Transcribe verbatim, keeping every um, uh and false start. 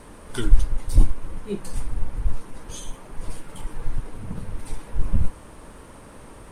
Good. Eat.